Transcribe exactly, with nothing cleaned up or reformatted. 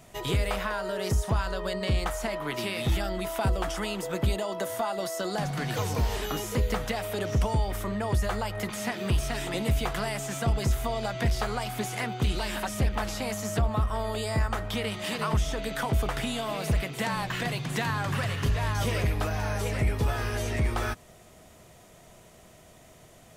Yeah, they hollow, they swallow in their integrity. Yeah. We young, we follow dreams, but get old to follow celebrities. I'm sick to death of the bull from those that like to tempt me. And if your glass is always full, I bet your life is empty. I take my chances on my own, yeah, I'ma get it. I don't sugarcoat for peons like a diabetic diuretic. Yeah.